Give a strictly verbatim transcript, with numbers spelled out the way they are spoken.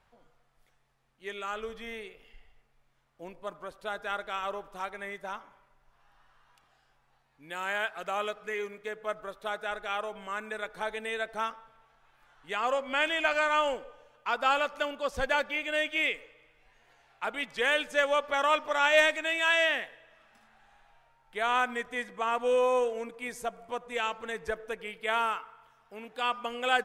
ये लालू जी, उन पर भ्रष्टाचार का आरोप था कि नहीं था? न्याय अदालत ने उनके पर भ्रष्टाचार का आरोप मान्य रखा कि नहीं रखा? ये आरोप मैं नहीं लगा रहा हूं, अदालत ने उनको सजा की कि नहीं की? अभी जेल से वो पैरोल पर आए हैं कि नहीं आए हैं? क्या नीतीश बाबू उनकी संपत्ति आपने जब्त की? क्या उनका बंगला